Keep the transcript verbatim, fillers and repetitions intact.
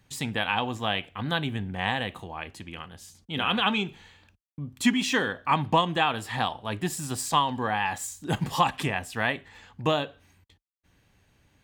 interesting that I was like, I'm not even mad at Kawhi, to be honest. You know, I mean, I mean, to be sure, I'm bummed out as hell. Like, this is a somber ass podcast, right? But